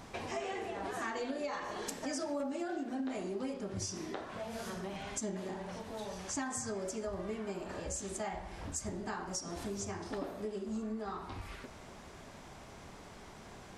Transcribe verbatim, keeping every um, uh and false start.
哈利路亚！就是我没有你们每一位都不行，真的。上次我记得我妹妹也是在晨祷的时候分享过那个音哦。